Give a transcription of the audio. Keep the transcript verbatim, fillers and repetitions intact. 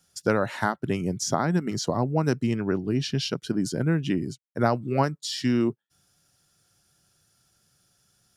that are happening inside of me. So I want to be in a relationship to these energies, and I want to